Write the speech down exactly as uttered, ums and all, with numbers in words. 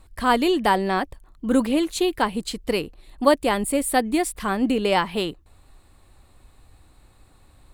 खालील दालनात ब्रूघेलची काही चित्रे व त्यांचे सद्य स्थान दिले आहे.